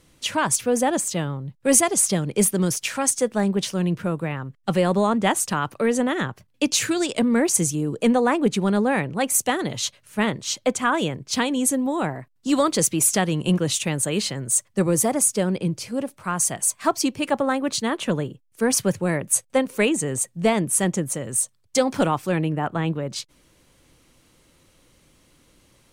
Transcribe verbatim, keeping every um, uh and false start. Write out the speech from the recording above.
Trust Rosetta Stone. Rosetta Stone is the most trusted language learning program, available on desktop or as an app. It truly immerses you in the language you want to learn, like Spanish, French, Italian, Chinese, and more. You won't just be studying English translations. The Rosetta Stone intuitive process helps you pick up a language naturally, first with words, then phrases, then sentences. Don't put off learning that language.